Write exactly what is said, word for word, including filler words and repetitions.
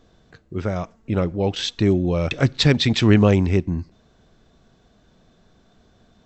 without, you know, while still uh, attempting to remain hidden.